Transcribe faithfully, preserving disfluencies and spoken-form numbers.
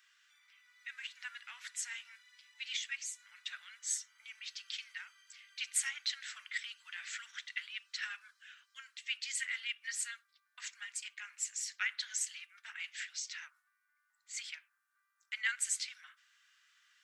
Wir möchten damit aufzeigen, wie die Schwächsten unter uns, nämlich die Kinder, die Zeiten von Krieg oder Flucht erlebt haben und wie diese Erlebnisse oftmals ihr ganzes weiteres Leben beeinflusst haben. Sicher, ein ernstes Thema.